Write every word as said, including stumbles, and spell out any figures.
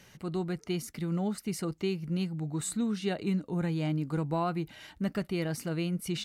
Podobe te skrivnosti so v teh dneh bogoslužja in urejeni grobovi, na katera Slovenci